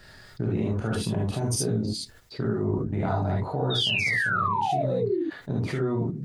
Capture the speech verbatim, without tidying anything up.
through the in-person intensives, through the online course, Ancestral Lineage Healing, and through